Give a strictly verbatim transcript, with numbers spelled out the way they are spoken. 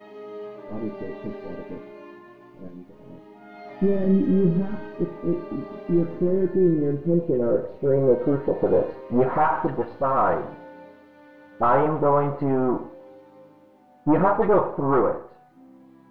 Obviously, it takes a lot of it. And, uh, yeah, you, you have to, it, your clarity and your intention are extremely crucial for this. You have to decide, I am going to, you have to go through it.